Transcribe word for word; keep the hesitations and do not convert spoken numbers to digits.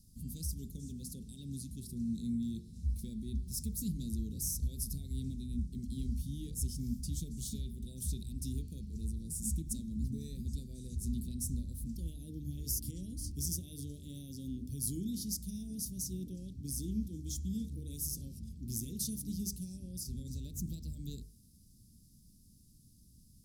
ein Festival kommt und dass dort alle Musikrichtungen irgendwie querbeet, das gibt's nicht mehr so, dass heutzutage jemand in den, im E M P sich ein T-Shirt bestellt, wo drauf steht Anti-Hip-Hop oder sowas. Das gibt's einfach nicht mehr. Nee. Mittlerweile sind die Grenzen da offen. Euer Album heißt Chaos. Ist es also eher so ein persönliches Chaos, was ihr dort besingt und bespielt, oder ist es auch ein gesellschaftliches Chaos? Also bei unserer letzten Platte haben wir